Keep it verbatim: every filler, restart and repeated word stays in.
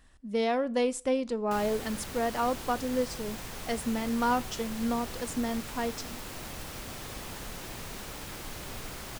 There they stayed a while and spread out but a little, as men marching, not as men fighting.